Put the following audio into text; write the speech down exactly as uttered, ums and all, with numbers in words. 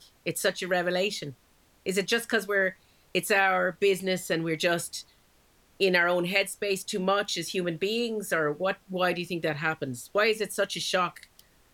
it's such a revelation? Is it just because we're, it's our business and we're just in our own headspace too much as human beings, or what? Why do you think that happens? Why is it such a shock